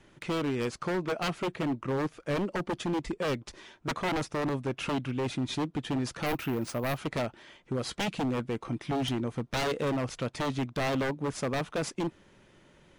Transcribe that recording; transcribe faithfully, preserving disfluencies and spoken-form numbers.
Kerry has called the African Growth and Opportunity Act the cornerstone of the trade relationship between his country and South Africa. He was speaking at the conclusion of a biennial strategic dialogue with South Africa's